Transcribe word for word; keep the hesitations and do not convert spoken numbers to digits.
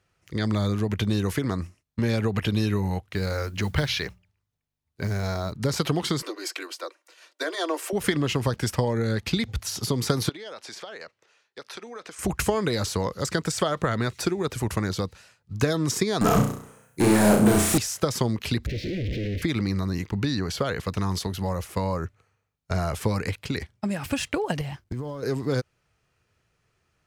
Den gamla Robert De Niro-filmen med Robert De Niro och eh, Joe Pesci. Eh, där sätter de också en snubbe i skruvstäd. Den är en av få filmer som faktiskt har eh, klippts som censurerats i Sverige. Jag tror att det fortfarande är så. Jag ska inte svära på det här, men jag tror att det fortfarande är så att den scenen är den sista som klipptes i film innan den gick på bio i Sverige, för att den ansågs vara för, eh, för äcklig. Ja, men jag förstår det. Det var... Jag,